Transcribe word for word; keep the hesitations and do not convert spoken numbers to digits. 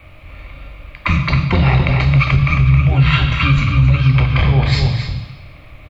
Ты тупая, потому что ты не можешь ответить на мои вопросы.